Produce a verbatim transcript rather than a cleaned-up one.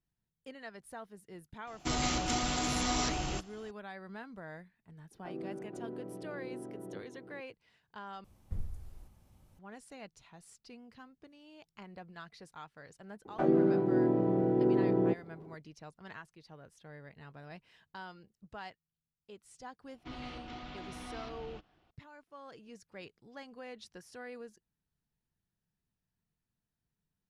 in and of itself is, is powerful. Is really what I remember, and that's why you guys get to tell good stories. Good stories are great. Um, I want to say a testing company and obnoxious offers, and that's all I remember. I mean, I, I remember more details. I'm going to ask you to tell that story right now, by the way. Um, but it stuck with me. It was so powerful. It used great language. The story was